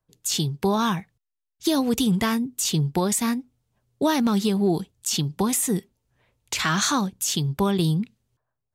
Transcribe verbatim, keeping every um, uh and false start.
请拨二，业务订单请拨三，外贸业务请拨四，查号请拨零。